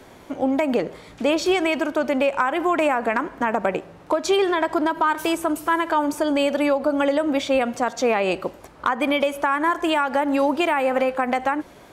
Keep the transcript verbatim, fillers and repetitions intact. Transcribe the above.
ഉണ്ടെങ്കിൽ ദേശീയ നേതൃത്വത്തിന്റെ അറിവോടെയാകണം നടപടി. കൊച്ചിയിൽ നടക്കുന്ന പാർട്ടി സംസ്ഥാന കൗൺസിൽ നേതൃയോഗങ്ങളിലും വിഷയം ചർച്ചയായേക്കും. അതിനിടെ സ്ഥാനാർത്ഥിയാകാൻ യോഗ്യരായവരെ കണ്ടെത്താൻ